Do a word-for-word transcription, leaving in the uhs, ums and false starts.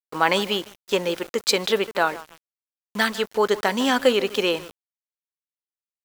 மனைவி என்னை விட்டு சென்று விட்டாள். நான் இப்போது தனியாக இருக்கிறேன்.